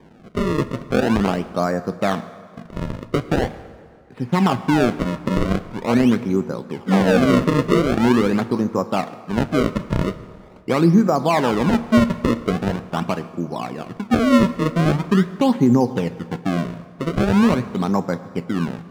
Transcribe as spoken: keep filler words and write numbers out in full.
Suomen aikaa ja tota, se sama sieltä on ennenkin juteltu. Mylly, eli mä tulin tuota, ja oli hyvä valo ja mä sitten pari kuvaa ja tuli tosi nopeasti se tunne. Se oli nuorittoman nopeasti se tunne.